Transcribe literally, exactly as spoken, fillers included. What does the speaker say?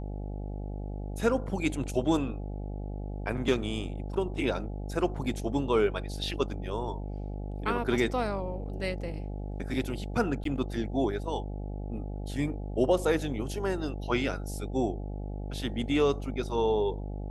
세로폭이 좀 좁은 안경이 프론틱 안, 세로폭이 좁은 걸 많이 쓰시거든요. 아, 그러게 맞아요. 네네. 그게 좀 힙한 느낌도 들고 해서 음, 긴 오버사이즈는 요즘에는 거의 안 쓰고 사실 미디어 쪽에서